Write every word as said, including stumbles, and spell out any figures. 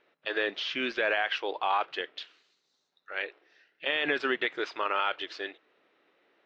and then choose that actual object, right? And there's a ridiculous amount of objects in